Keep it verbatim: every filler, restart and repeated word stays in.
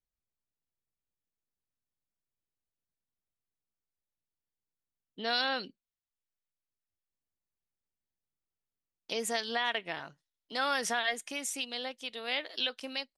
No, esa es larga. No, sabes que sí me la quiero ver. Lo que me